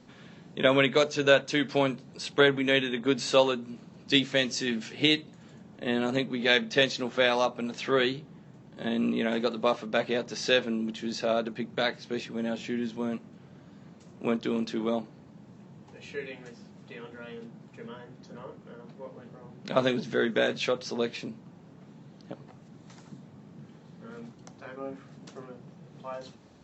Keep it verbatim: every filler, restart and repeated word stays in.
you know, when it got to that two-point spread, we needed a good, solid defensive hit, and I think we gave intentional foul up in the three, and, you know, got the buffer back out to seven, which was hard to pick back, especially when our shooters weren't weren't doing too well. The shooting was DeAndre and Jermaine tonight. Uh, what went wrong? I think it was very bad shot selection. Yep. Um, Damo, from a player's